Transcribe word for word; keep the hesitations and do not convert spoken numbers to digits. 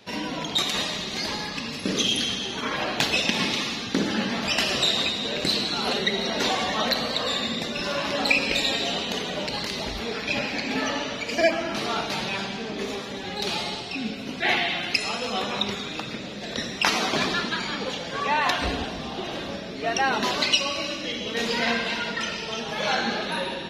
Yeah, no.